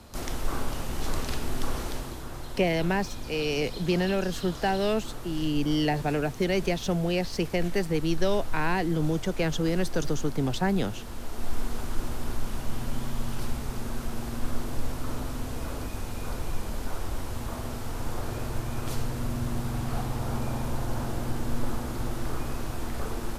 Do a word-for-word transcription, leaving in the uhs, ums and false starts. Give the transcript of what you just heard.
Que además eh, vienen los resultados y las valoraciones ya son muy exigentes debido a lo mucho que han subido en estos dos últimos años.